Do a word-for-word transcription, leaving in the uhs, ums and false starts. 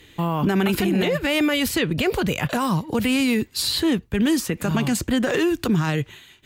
Ja. När man inte hinner. Nu är man ju sugen på det. Ja, och det är ju supermysigt att ja. man kan sprida ut de här